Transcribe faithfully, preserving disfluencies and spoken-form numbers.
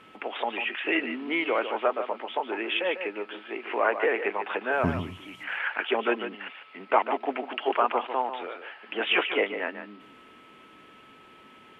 pour cent du succès, ni le responsable à cent pour cent de l'échec. Et donc, il faut arrêter avec les entraîneurs qui, qui, à qui on donne une, une part beaucoup, beaucoup trop importante. Bien sûr qu'il y a une, une